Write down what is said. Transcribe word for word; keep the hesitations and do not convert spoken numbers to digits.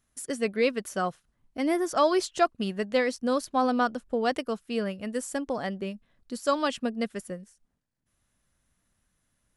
is the grave itself, and it has always struck me that there is no small amount of poetical feeling in this simple ending to so much magnificence.